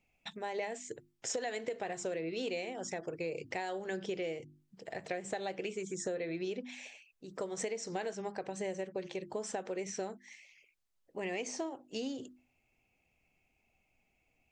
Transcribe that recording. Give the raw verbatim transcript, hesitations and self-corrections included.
las malas solamente para sobrevivir, ¿eh? O sea, porque cada uno quiere atravesar la crisis y sobrevivir, y como seres humanos somos capaces de hacer cualquier cosa por eso. Bueno, eso y